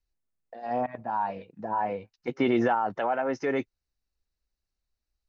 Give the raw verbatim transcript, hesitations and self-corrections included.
Eh, dai, dai, che ti risalta. Guarda questione